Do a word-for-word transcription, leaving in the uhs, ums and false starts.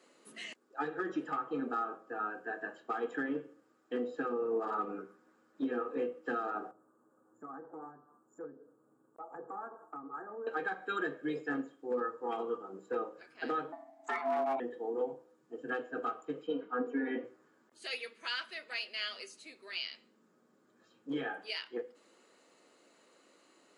I heard you talking about uh, that, that spy train. And so, um, you know, it, uh, so I bought, so I bought, um, I only, I got filled at three cents for, for all of them. So okay. I bought three in total. And so that's about fifteen hundred. So your profit right now is two grand. Yeah. Yeah. yeah.